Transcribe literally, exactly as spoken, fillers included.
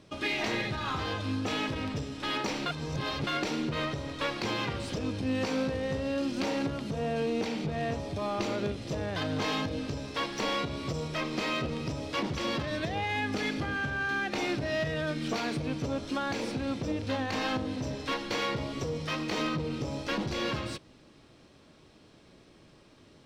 Snoopy lives in a very bad part of town, and everybody there tries to put my Snoopy down.